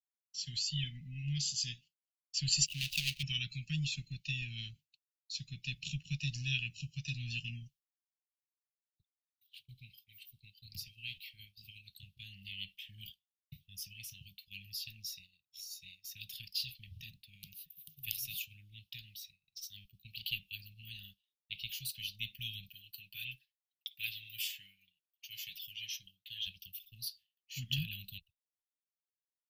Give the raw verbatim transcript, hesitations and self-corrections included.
c'est aussi, euh, moi, c'est, c'est aussi ce qui m'attire un peu dans la campagne, ce côté, euh, ce côté propreté de l'air et propreté de l'environnement. Je peux comprendre, je peux comprendre. C'est vrai que vivre à la campagne, l'air est pur. Enfin, c'est vrai que c'est un retour à l'ancienne, c'est, c'est, c'est attractif, mais peut-être euh, faire ça sur le long terme, c'est, c'est un peu compliqué. Par exemple, moi, il y, y a quelque chose que je déplore un peu en campagne. Par exemple, moi, je suis, tu vois, je suis étranger, je suis marocain, j'habite en France. Je suis déjà allé en campagne.